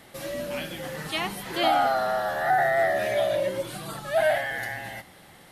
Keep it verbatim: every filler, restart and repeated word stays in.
Justin.